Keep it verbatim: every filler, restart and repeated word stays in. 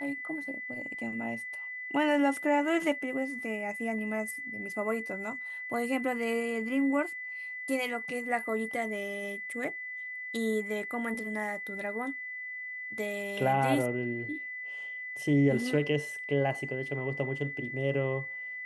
Ay, ¿cómo se le puede llamar esto? Bueno, los creadores de películas de así animadas de mis favoritos, ¿no? Por ejemplo, de DreamWorks tiene lo que es La joyita de Chue y de Cómo entrenar a tu dragón. De Claro, el- Disney. sí, el Ujú. Shrek es clásico. De hecho, me gusta mucho el primero.